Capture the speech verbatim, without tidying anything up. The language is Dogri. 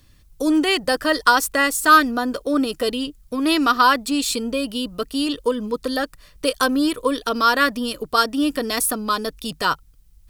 उं'दे दखल आस्तै स्हानमंद होने करी उ'नें महादजी शिंदे गी वकील उल मुतलक ते अमीर उल अमारा दियें उपाधियें कन्नै सम्मानत कीता।